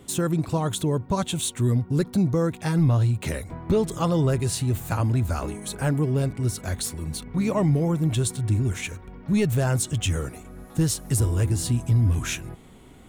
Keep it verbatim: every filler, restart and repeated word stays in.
serving Klarksdorp, Potchefstroom, Lichtenberg and Mahikeng. Built on a legacy of family values and relentless excellence, we are more than just a dealership. We advance a journey. This is a legacy in motion.